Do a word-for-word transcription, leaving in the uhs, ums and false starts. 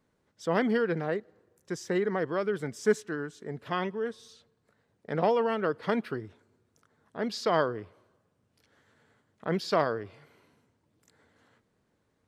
So I'm here tonight to say to my brothers and sisters in Congress and all around our country, I'm sorry. I'm sorry.